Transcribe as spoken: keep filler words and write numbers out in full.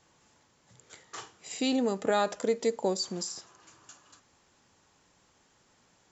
фильмы про открытый космос